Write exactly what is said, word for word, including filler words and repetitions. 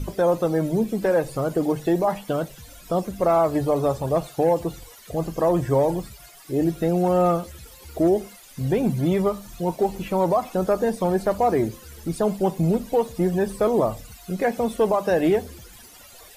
tela também muito interessante, eu gostei bastante, tanto para a visualização das fotos, quanto para os jogos. Ele tem uma cor bem viva, uma cor que chama bastante a atenção nesse aparelho. Isso é um ponto muito positivo nesse celular. Em questão de sua bateria,